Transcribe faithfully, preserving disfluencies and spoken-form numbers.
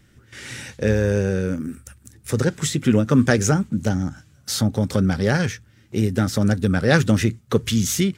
Euh, faudrait pousser plus loin. Comme par exemple, dans son contrat de mariage et dans son acte de mariage, dont j'ai copié ici,